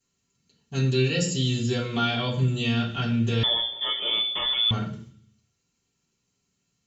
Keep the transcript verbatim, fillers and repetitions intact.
And this is my opinion and